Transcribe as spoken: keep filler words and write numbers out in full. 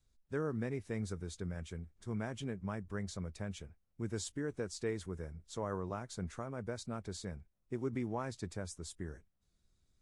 There are many things of this dimension, to imagine it might bring some attention, with a spirit that stays within, so I relax and try my best not to sin. It would be wise to test the spirit.